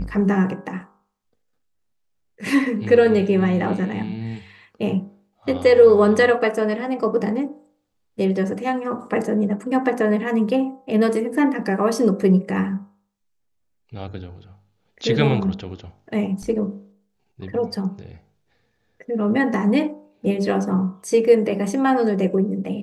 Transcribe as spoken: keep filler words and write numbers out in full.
감당하겠다. 그런 얘기 많이 나오잖아요. 음, 예. 실제로 아, 원자력 발전을 하는 것보다는 예를 들어서 태양력 발전이나 풍력 발전을 하는 게 에너지 생산 단가가 훨씬 높으니까. 아, 그죠, 그죠. 지금은 그래서, 그렇죠, 그죠. 네, 지금, 네, 그렇죠. 네. 그러면 나는 예를 들어서 지금 내가 십만 원을 내고 있는데